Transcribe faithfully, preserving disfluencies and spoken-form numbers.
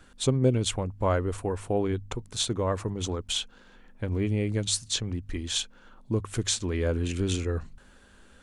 Some minutes went by before Folliot took the cigar from his lips and, leaning against the chimney-piece, looked fixedly at his visitor.